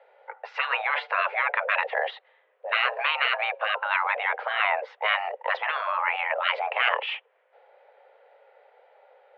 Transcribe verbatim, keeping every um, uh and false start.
selling your stuff, your competitors. That may not be popular with your clients, and as we know over here, it lies in cash.